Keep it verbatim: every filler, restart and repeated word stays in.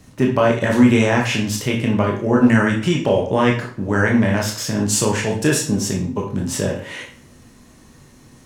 that by everyday actions taken by ordinary people, like wearing masks and social distancing, Bookman said.